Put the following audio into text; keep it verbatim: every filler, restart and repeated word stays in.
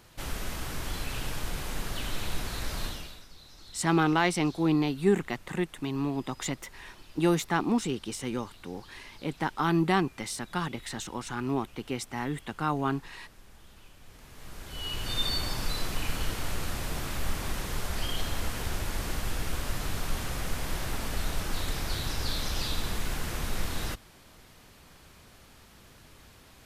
Samanlaisen kuin ne jyrkät rytminmuutokset, joista musiikissa johtuu, että andantessa kahdeksasosa nuotti kestää yhtä kauan,